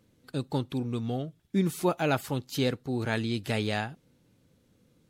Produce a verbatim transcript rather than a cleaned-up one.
un contournement une fois à la frontière pour rallier Gaya.